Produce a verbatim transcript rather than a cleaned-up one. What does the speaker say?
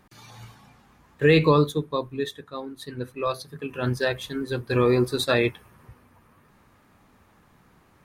Drake also published accounts in the "Philosophical Transactions" of the Royal Society.